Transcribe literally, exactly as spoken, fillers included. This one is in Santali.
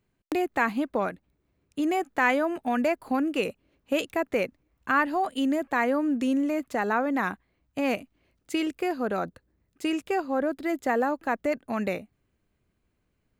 ᱚᱸᱰᱮ ᱛᱟᱦᱮᱸᱯᱚᱨ ᱤᱱᱟᱹ ᱛᱟᱭᱚᱢ ᱚᱸᱰᱮ ᱠᱷᱚᱱ ᱜᱮ ᱦᱮᱡ ᱠᱟᱛᱮᱫ ᱟᱨᱦᱚᱸ ᱤᱱᱟᱹ ᱛᱟᱭᱚᱢ ᱫᱤᱱ ᱞᱮ ᱪᱟᱞᱟᱣᱮᱱᱟ ᱮᱸᱜ ᱪᱤᱞᱠᱟᱦᱨᱚᱫ᱾ ᱪᱤᱞᱠᱟᱦᱨᱚᱫ ᱨᱮ ᱪᱟᱞᱟᱣ ᱠᱟᱛᱮᱫ ᱚᱸᱰᱮ